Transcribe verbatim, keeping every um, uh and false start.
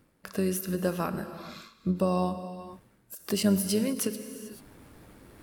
jak to jest wydawane. Bo w tysiąc dziewięćset